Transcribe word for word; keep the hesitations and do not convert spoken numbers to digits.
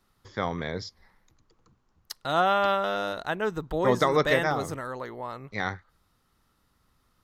film is. Uh, I know The Boys well, in the Band was an early one. Yeah.